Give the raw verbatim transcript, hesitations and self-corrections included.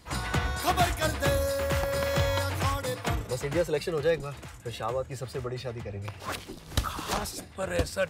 खबर कर दे अखाड़े पर। बस इंडिया सिलेक्शन हो जाए एक बार, फिर शाहबाद की सबसे बड़ी शादी करेंगे। खास पर ऐसा